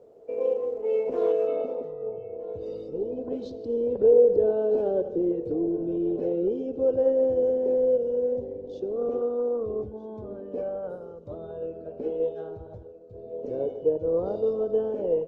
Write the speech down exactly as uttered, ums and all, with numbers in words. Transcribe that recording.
বৃষ্টি ভেজা রাতে তুমি নেই বলে সময় আমার কাটে না, রাত কেন আলো দেয়